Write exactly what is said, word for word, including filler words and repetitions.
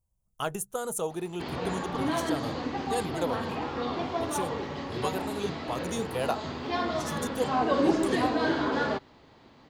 അടിസ്ഥാന സൗകര്യങ്ങൾ കിട്ടുമെന്ന് പ്രതീക്ഷിച്ചാണ് ഞാൻ ഇവിടെ വന്നത്. പക്ഷേ ഉപകരണങ്ങളിൽ പകുതിയും കേടാ. ശുചിത്വം ഒട്ടുമില്ല.